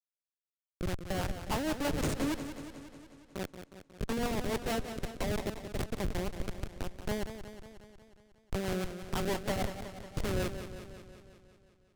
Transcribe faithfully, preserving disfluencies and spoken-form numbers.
I woke up to